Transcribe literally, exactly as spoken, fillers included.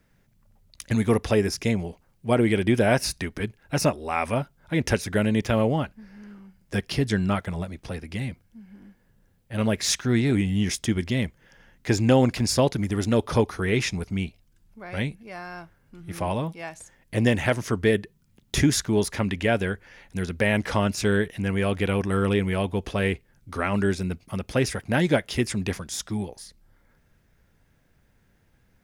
and we go to play this game. Well, why do we got to do that? That's stupid. That's not lava. I can touch the ground anytime I want. Mm-hmm. The kids are not going to let me play the game. Mm-hmm. And I'm like, screw you, you need your stupid game. Because no one consulted me. There was no co-creation with me. Right. Right? Yeah. Mm-hmm. You follow? Yes. And then heaven forbid, two schools come together and there's a band concert and then we all get out early and we all go play grounders in the on the place rec. Now you got kids from different schools.